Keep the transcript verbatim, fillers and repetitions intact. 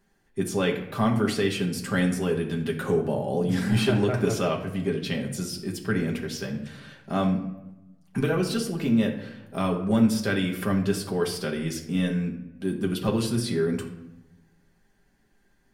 It's like conversations translated into COBOL. You, you should look this up if you get a chance. It's, it's pretty interesting. Um, but I was just looking at uh, one study from Discourse Studies in that was published this year in